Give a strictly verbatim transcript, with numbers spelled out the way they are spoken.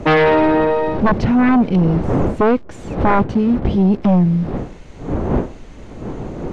The time is six forty p m